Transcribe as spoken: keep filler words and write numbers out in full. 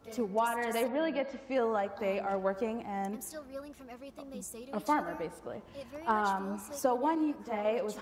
to water. They really get to feel like they are working and I'm still reeling from everything they say to a farmer, basically. Um, so one day it was